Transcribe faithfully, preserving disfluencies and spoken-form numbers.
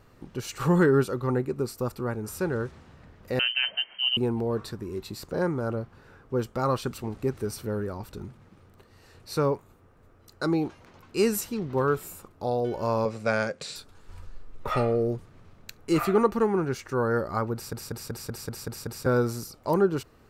destroyers are going to get this left, right, and center, and in more to the HE spam meta, which battleships won't get this very often. So, I mean, is he worth all of that coal? If you're going to put him on a destroyer, I would say, because on a destroyer,